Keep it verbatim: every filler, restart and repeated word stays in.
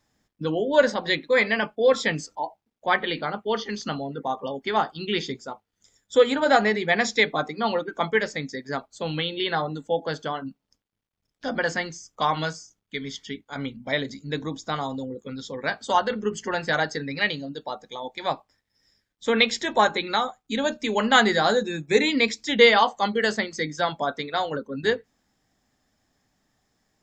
இந்த ஒவ்வொரு சப்ஜெக்ட்டுக்கும் என்னென்ன போர்ஷன்ஸ் குவார்டர்லிக்கான போர்ஷன்ஸ் நம்ம வந்து பார்க்கலாம். ஓகேவா? English exam. ஸோ இருபதாம் தேதி வெனஸ்டே பார்த்தீங்கன்னா உங்களுக்கு computer science exam. So mainly நான் வந்து focused on computer science, commerce, chemistry, I mean biology, இந்த குரூப்ஸ் தான் நான் வந்து உங்களுக்கு வந்து சொல்றேன். ஸோ அதர் குரூப் ஸ்டூடெண்ட்ஸ் யாராச்சும் இருந்தீங்கன்னா நீங்க வந்து பார்த்துக்கலாம். ஓகேவா? ஸோ நெக்ஸ்ட் பார்த்தீங்கன்னா இருபத்தி ஒன்னாம் தேதி, அதாவது very next day of computer science exam பார்த்தீங்கன்னா உங்களுக்கு வந்து